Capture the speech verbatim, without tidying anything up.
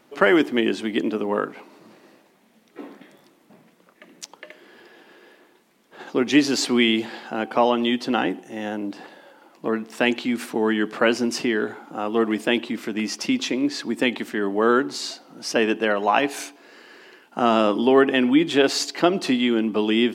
Pray with me as we get into the Word. Lord Jesus, we uh, call on you tonight, and Lord, thank you for your presence here. Uh, Lord, we thank you for these teachings. We thank you for your words. Say that they are life. Uh, Lord, and we just come to you and believe